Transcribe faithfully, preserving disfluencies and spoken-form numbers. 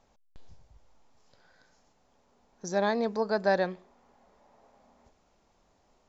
заранее благодарен